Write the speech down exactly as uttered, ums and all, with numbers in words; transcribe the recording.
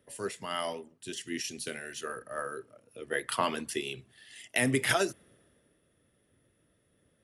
First mile distribution centers are, are a very common theme. And because